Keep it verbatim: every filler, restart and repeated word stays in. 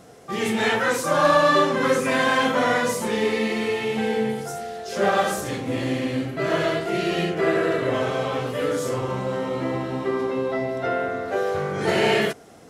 He's never slumbers, never sleeps. Trust in Him, the Keeper of your soul. Lift